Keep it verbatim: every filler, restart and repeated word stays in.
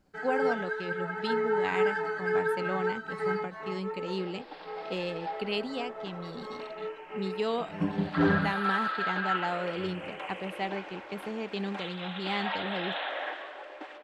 Recuerdo lo que los vi jugar con Barcelona, que fue un partido increíble, eh, creería que mi, mi yo está más tirando al lado del Inter, a pesar de que el P S G tiene un cariño gigante, los he visto